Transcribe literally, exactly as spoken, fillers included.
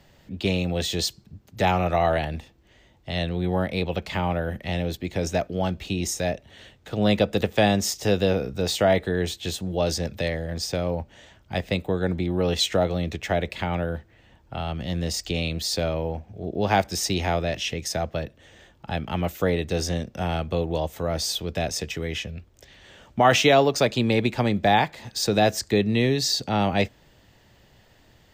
game was just down at our end, and we weren't able to counter, and it was because that one piece that could link up the defense to the, the strikers just wasn't there. And so I think we're going to be really struggling to try to counter um, in this game. So we'll have to see how that shakes out, but I'm I'm afraid it doesn't uh, bode well for us with that situation. Martial looks like he may be coming back, so that's good news. Uh, I